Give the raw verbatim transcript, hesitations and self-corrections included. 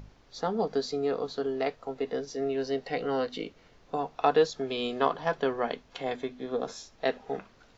Some of the seniors also lack confidence in using technology, while others may not have the right caregivers at home.